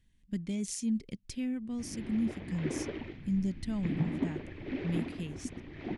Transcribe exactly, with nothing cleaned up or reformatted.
but there seemed a terrible significance in the tone of that make haste.